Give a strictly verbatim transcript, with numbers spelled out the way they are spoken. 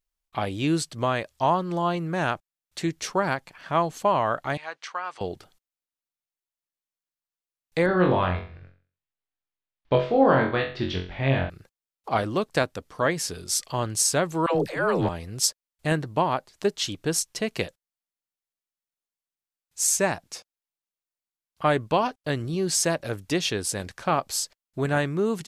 I used my online map to track how far I had traveled. Airline. Before I went to Japan, I looked at the prices on several airlines and bought the cheapest ticket. Set. I bought a new set of dishes and cups when I moved